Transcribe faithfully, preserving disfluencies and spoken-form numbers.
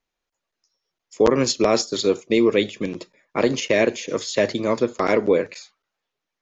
Forest Blasters of New Richmond are in charge of setting off the fireworks.